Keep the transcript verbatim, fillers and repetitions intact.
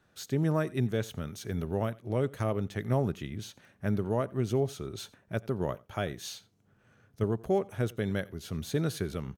Stimulate investments in the right low-carbon technologies and the right resources at the right pace. The report has been met with some cynicism